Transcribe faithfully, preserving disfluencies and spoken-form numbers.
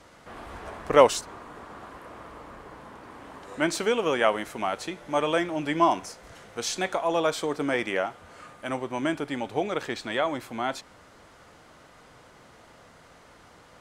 Proost. Mensen willen wel jouw informatie, maar alleen on demand. We snacken allerlei soorten media. En op het moment dat iemand hongerig is naar jouw informatie,